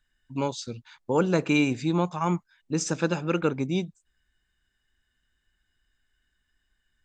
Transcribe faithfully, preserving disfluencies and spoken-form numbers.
ناصر، بقول لك ايه، في مطعم لسه فاتح برجر جديد.